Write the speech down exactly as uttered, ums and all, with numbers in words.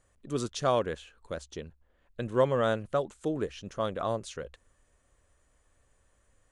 It was a childish question, and Romoran felt foolish in trying to answer it.